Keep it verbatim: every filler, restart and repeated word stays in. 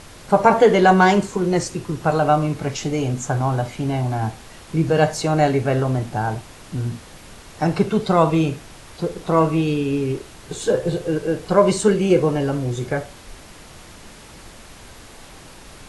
fa parte della mindfulness di cui parlavamo in precedenza, no? Alla fine è una liberazione a livello mentale. Mm. Anche tu trovi, trovi, trovi sollievo nella musica?